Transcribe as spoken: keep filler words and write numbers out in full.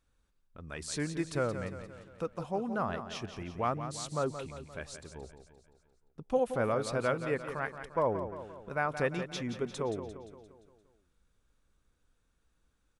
And they soon determined that the whole night should be one smoking festival. The poor fellows had only a cracked bowl, without any tube at all.